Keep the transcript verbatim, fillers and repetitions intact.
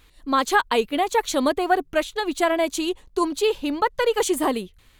माझ्या ऐकण्याच्या क्षमतेवर प्रश्न विचारण्याची तुमची हिंमत तरी कशी झाली?